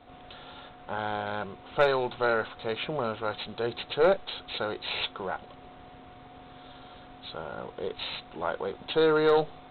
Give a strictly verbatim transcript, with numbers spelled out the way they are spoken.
Um, failed verification when I was writing data to it, so it's scrap. So it's lightweight material,